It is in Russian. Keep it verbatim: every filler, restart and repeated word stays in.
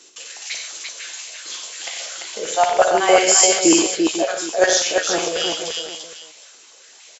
Западная Сибирь. Расскажи мне.